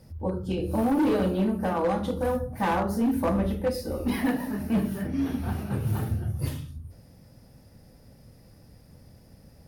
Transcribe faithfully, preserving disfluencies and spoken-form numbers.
Porque um leonino caótico é o caos em forma de pessoa.